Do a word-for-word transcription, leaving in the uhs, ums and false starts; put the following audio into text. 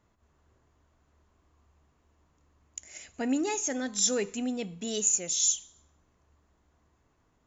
поменяйся на джой ты меня бесишь